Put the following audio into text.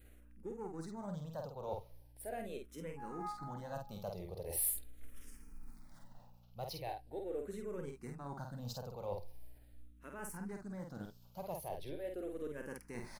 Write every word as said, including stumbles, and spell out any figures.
ごごごじ頃に見たところ、さらに地面が大きく盛り上がっていたということです。町がごごろくじ頃に現場を確認したところ、幅さんびゃくメートル、高さじゅうメートルほどにわたって